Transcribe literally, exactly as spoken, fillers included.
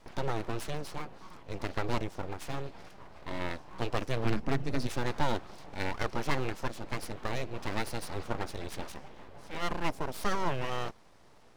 toma de conciencia, intercambiar información, eh, compartir buenas prácticas y sobre todo eh, apoyar un esfuerzo que hace el país muchas veces en forma silenciosa. Se ha reforzado la